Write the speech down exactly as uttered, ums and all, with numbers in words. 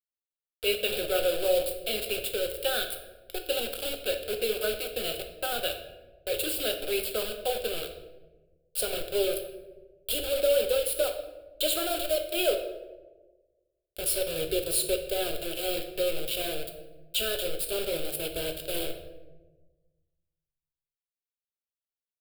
They think your brother Rob's immature stance put them in conflict with the already phonetic father, Rachel Smith reads from Baltimore. Someone called, "Keep on going, don't stop. Just run onto that field." And suddenly Beaver spit down, her hand firm and challenged, charging and stumbling as they dived down.